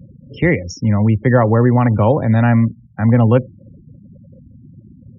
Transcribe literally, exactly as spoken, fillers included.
curious. You know, we figure out where we want to go, and then I'm I'm going to look